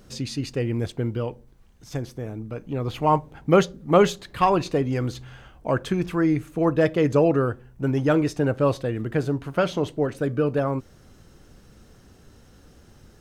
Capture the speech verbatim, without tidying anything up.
S E C stadium that's been built since then. But, you know, the Swamp, most most college stadiums are two, three, four decades older than the youngest N F L stadium, because in professional sports, they build down